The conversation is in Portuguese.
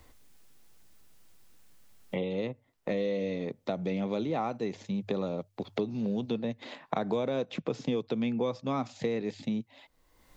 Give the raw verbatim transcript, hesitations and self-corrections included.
É, é, tá bem avaliada, assim, pela, por todo mundo, né? Agora, tipo assim, eu também gosto de uma série, assim,